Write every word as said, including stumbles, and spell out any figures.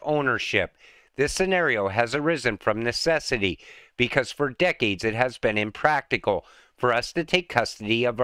ownership. This scenario has arisen from necessity because for decades it has been impractical for us to take custody of